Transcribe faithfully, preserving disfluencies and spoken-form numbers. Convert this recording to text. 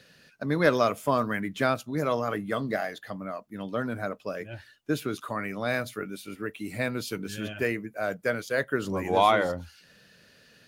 I mean, we had a lot of fun, Randy Johnson. We had a lot of young guys coming up, you know, learning how to play. Yeah. This was Corny Lansford. This was Ricky Henderson. This yeah. was David uh, Dennis Eckersley. McGuire.